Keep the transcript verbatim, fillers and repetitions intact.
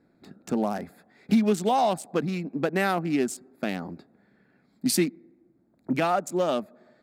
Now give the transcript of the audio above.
to life. He was lost, but he but now he is found. You see, God's love